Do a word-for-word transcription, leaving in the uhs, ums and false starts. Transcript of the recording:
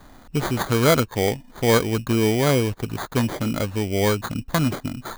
This is heretical, for it would do away with the distinction of rewards and punishments.